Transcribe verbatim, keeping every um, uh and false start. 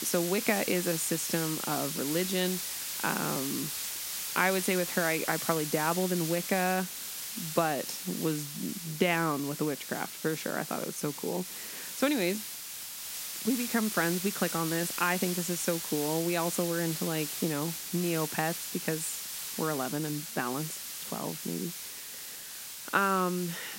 So Wicca is a system of religion. Um, I would say with her, I, I probably dabbled in Wicca, but was down with the witchcraft for sure. I thought it was so cool. So anyways, we become friends. We click on this. I think this is so cool. We also were into, like, you know, Neopets because we're eleven and Balance twelve maybe. Um,